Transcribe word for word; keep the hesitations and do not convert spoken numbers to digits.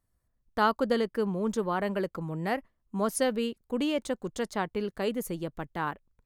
தாக்குதலுக்கு மூன்று வாரங்களுக்கு முன்னர், மொஸ்ஸவீ குடியேற்றக் குற்றச்சாட்டில் கைது செய்யப்பட்டார்.